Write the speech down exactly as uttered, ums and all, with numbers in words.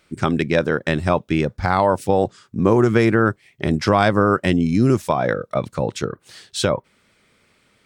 come together and help be a powerful motivator and driver and unifier of culture. So